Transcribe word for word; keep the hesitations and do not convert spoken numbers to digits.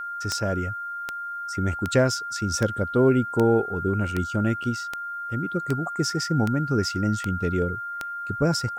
necesaria. Si me escuchás sin ser católico o de una religión X, te invito a que busques ese momento de silencio interior, que puedas escuchar